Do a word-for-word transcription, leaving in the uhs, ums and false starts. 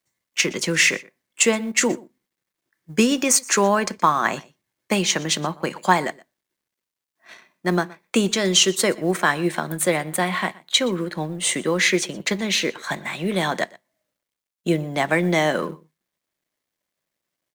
指的就是捐助。Be destroyed by 被什么什么毁坏了。那么地震是最无法预防的自然灾害，就如同许多事情真的是很难预料的。You never know.